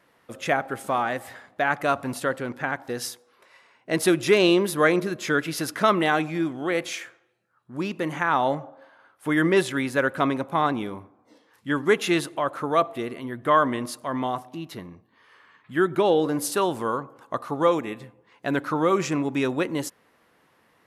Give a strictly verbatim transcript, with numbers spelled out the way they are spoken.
of chapter five, back up and start to unpack this. And so James, writing to the church, he says, "Come now, you rich, weep and howl for your miseries that are coming upon you. Your riches are corrupted, and your garments are moth-eaten. Your gold and silver are corroded, and the corrosion will be a witness